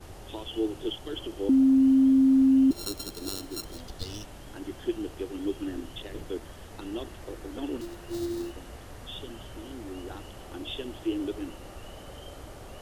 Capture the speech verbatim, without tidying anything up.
possible, because first of all, and you couldn't have given an open-ended checkbook, and not, not only Sinn Féin knew that, and Sinn Féin looking